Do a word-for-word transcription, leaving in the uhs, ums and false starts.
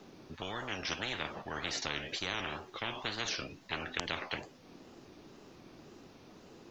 Born in Geneva, where he studied piano, composition, and conducting.